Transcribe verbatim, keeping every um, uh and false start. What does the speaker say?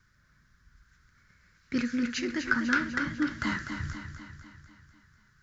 Переключи на канал Т Н Т.